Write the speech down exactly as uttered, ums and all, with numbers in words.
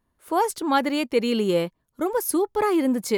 First மாதிரியே தெரியலையே, ரொம்ப சூப்பரா இருந்துச்சு.